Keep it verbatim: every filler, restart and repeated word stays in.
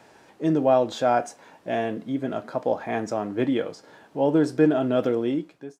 in the wild shots, and even a couple hands-on videos. Well, there's been another leak. This